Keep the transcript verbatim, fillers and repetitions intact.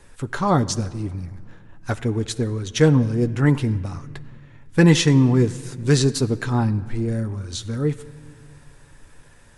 for cards that evening, after which there was generally a drinking bout, finishing with visits of a kind Pierre was very